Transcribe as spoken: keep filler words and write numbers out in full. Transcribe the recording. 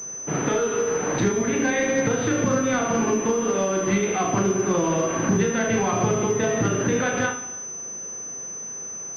तर जेवढी काही दशपर्णी आपण म्हणतो जी आपण पूजेसाठी वापरतो त्या प्रत्येकाच्या